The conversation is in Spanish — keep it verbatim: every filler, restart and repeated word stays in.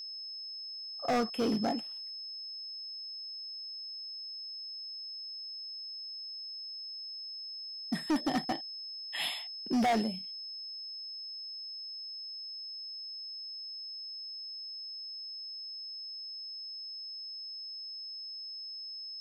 Ok, vale. Dale.